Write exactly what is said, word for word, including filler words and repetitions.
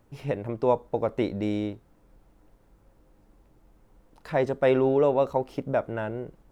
เห็นทำตัวปกติดีใครจะไปรู้หรอว่าเขาคิดแบบนั้น